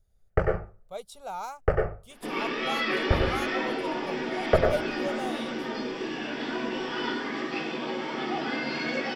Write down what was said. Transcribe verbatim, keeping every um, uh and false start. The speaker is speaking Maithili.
पछिला किछु हफ्तामे अहाँक वजन बहुत घटि गेल अछि।